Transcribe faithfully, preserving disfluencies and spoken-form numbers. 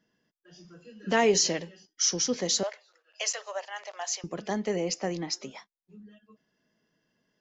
Dyeser, su sucesor, es el gobernante más importante de esta dinastía.